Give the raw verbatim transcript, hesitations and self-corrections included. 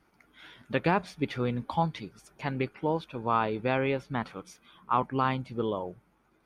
The gaps between contigs can be closed by various methods, outlined below.